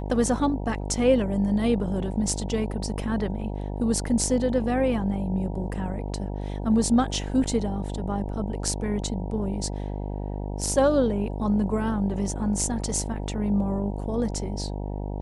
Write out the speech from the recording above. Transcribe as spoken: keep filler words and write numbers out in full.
There was a humpbacked tailor in the neighbourhood of Mister Jacob's academy who was considered a very unamiable character and was much hooted after by public-spirited boys, solely on the ground of his unsatisfactory moral qualities.